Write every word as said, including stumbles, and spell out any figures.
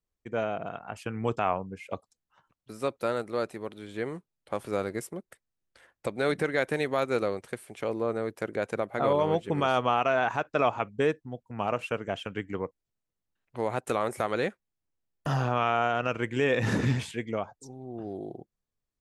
كده عشان متعة ومش اكتر. بالظبط، انا دلوقتي برضو الجيم تحافظ على جسمك. طب ناوي ترجع تاني بعد لو تخف ان شاء الله؟ ناوي ترجع تلعب حاجة ولا هو هو ممكن الجيم ما بس؟ ما أعرف- حتى لو حبيت ممكن ما اعرفش ارجع عشان رجلي برضه. هو حتى لو عملت العملية؟ آه، انا الرجلين مش رجل واحدة. اوه.